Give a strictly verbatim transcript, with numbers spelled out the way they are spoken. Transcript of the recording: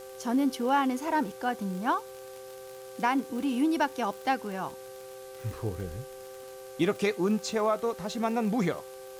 저는 좋아하는 사람 있거든요. 난 우리 윤희밖에 없다고요. 뭐래? 이렇게 은채와도 다시 만난 무혁.